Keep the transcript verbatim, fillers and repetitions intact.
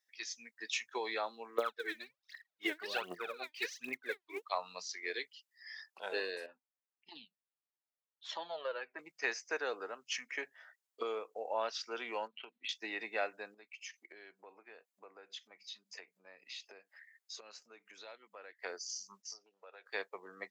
Kesinlikle, çünkü o yağmurlarda benim yakacaklarımın kesinlikle kuru kalması gerek. Evet. Ee, son olarak da bir testere alırım. Çünkü e, o ağaçları yontup işte yeri geldiğinde küçük e, balık balığa çıkmak için tekne, işte sonrasında güzel bir baraka, sızıntısız bir baraka yapabilmek